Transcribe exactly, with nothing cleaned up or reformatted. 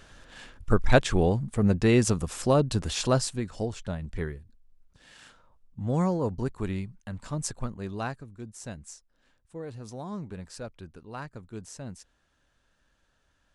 Perpetual from the days of the flood to the Schleswig-Holstein period. Moral obliquity and consequently lack of good sense, for it has long been accepted that lack of good sense